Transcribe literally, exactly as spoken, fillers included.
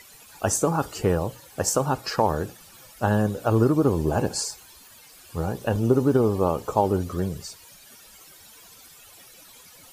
I still have kale, I still have chard, and a little bit of lettuce, right? And a little bit of uh, collard greens.